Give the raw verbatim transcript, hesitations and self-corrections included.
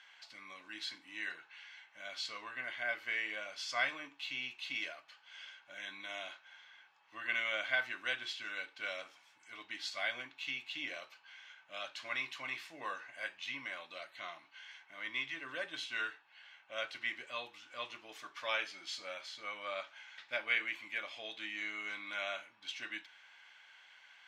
in the recent year. Uh, so we're going to have a uh, silent key key up, and uh, we're going to uh, have you register at, uh, it'll be silent key key up uh, twenty twenty-four at gmail dot com. Now we need you to register uh, to be el eligible for prizes, uh, so uh, that way we can get a hold of you and uh, distribute